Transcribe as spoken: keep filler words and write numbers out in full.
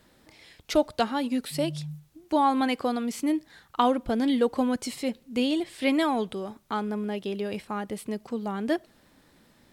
çok daha yüksek. Bu Alman ekonomisinin Avrupa'nın lokomotifi değil freni olduğu anlamına geliyor ifadesini kullandı.